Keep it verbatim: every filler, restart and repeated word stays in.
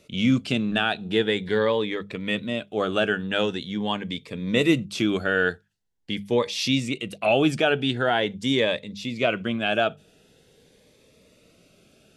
you cannot give a girl your commitment or let her know that you want to be committed to her before she's, it's always got to be her idea, and she's got to bring that up